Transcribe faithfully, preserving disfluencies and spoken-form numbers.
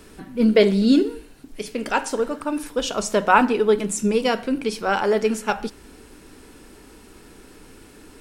In Berlin. Ich bin gerade zurückgekommen, frisch aus der Bahn, die übrigens mega pünktlich war. Allerdings habe ich